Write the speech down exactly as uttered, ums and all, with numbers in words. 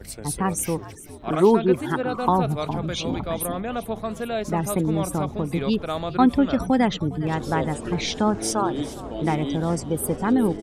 ترس و روحی همخواه و خاموشی در سنین سالخوردگی آنطور که خودش میگوید بعد از هشتاد سال در اعتراض به ستم